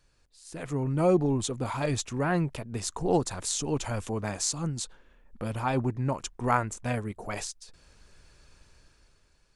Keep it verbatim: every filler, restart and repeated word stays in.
Several nobles of the highest rank at this court have sought her for their sons, but I would not grant their request."